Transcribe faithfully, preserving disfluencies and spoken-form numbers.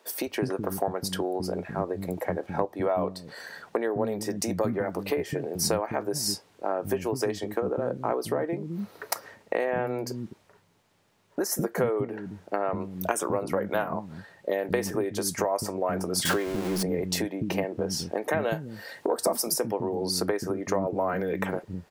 features of the performance tools and how they can kind of help you out when you're wanting to debug your application. And so I have this uh, visualization code that I, I was writing, and this is the code um, as it runs right now. And basically it just draws some lines on the screen using a two D canvas, and kind of it works off some simple rules. So basically you draw a line and it kind of